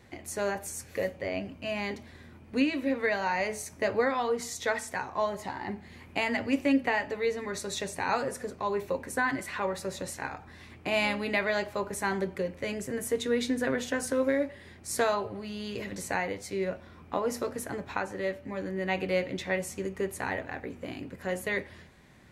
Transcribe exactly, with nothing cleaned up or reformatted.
So that's a good thing. And we've realized that we're always stressed out all the time, and that we think that the reason we're so stressed out is because all we focus on is how we're so stressed out, and we never like focus on the good things in the situations that we're stressed over. So we have decided to always focus on the positive more than the negative and try to see the good side of everything, because there